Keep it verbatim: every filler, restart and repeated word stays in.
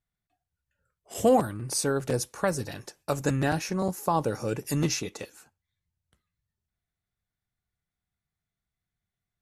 Horn served as president of the National Fatherhood Initiative.